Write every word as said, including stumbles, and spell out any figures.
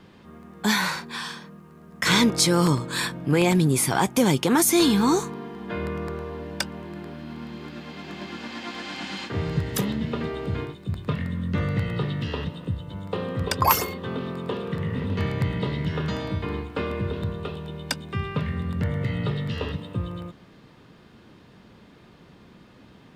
館長、むやみに触ってはいけませんよ。